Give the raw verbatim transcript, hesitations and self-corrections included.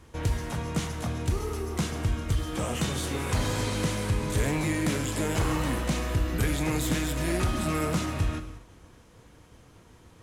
Деньги есть деньги, бизнес есть бизнес.